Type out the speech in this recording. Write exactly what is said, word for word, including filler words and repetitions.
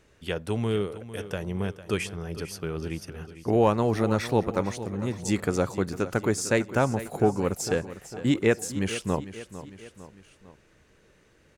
Я думаю, это аниме точно найдет своего зрителя. О, оно уже нашло, потому что мне дико заходит. Это такой Сайтама в Хогвартсе. И это смешно.